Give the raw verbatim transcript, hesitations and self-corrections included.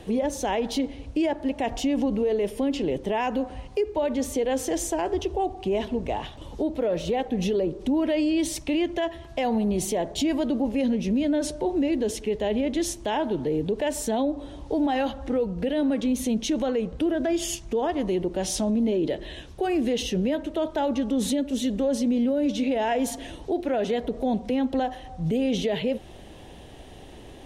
via site e aplicativo do Elefante Letrado e pode ser acessada de qualquer lugar. O projeto de leitura e escrita é uma iniciativa do Governo de Minas por meio da Secretaria de Estado da Educação, o maior programa de incentivo à leitura da história da educação mineira. Com investimento total de duzentos e doze milhões de reais, o projeto contempla desde a